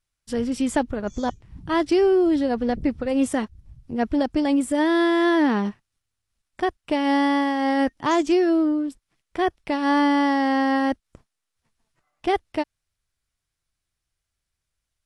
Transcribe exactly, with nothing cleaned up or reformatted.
Sasa sisa pelap-pelap. Aduh, sudah pelap-pelap pulang isa. Nggak pelap-pelap isa. Cut cut. Aduh. Cut cut. Cut cut.